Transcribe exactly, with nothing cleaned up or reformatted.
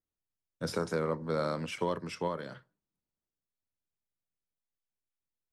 يا ساتر يا رب، ده مشوار مشوار يعني.